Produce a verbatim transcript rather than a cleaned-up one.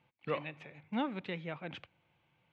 Ja. Tendenziell. Ne? Wird ja hier auch entsprechend